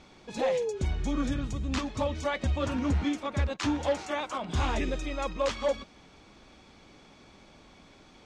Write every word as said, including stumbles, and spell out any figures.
Hey, voodoo hitters with the new cold track, and for the new beef, I got the two oh strap. I'm high in the fiend, I blow coke.